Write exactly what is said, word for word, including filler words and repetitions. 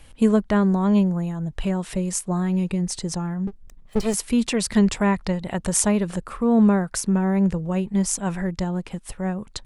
He looked down longingly on the pale face lying against his arm, and his features contracted at the sight of the cruel marks marring the whiteness of her delicate throat.